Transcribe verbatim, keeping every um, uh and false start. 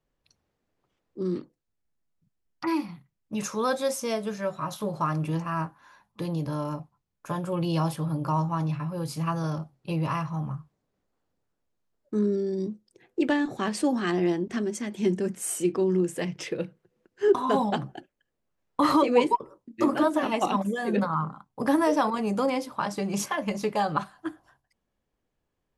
嗯。哎，你除了这些就是滑速滑，你觉得它对你的专注力要求很高的话，你还会有其他的业余爱好吗？嗯，一般滑速滑的人，他们夏天都骑公路赛车，哦，哦，因为我我没我刚才办法还想滑雪。问呢，我刚才想问你，冬天去滑雪，你夏天去干嘛？